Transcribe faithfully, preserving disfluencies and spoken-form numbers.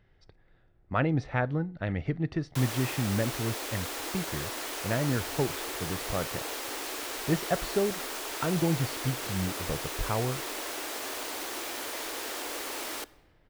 My name is Hadlin. I'm a hypnotist, magician, mentalist, and speaker, and I'm your host for this podcast. This episode, I'm going to speak to you about the power